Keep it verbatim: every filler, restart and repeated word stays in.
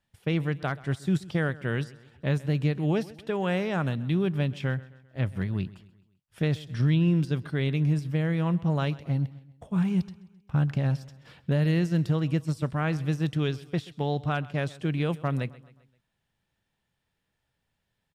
favorite Doctor Seuss characters as they get whisked away on a new adventure every week. Fish dreams of creating his very own polite and quiet podcast. That is, until he gets a surprise visit to his Fishbowl podcast studio from the